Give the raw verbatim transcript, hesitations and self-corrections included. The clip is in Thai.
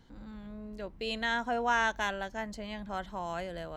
เดี๋ยวปีหน้าค่อยว่ากันแล้วกันฉันยังท้อๆอยู่เลยวะ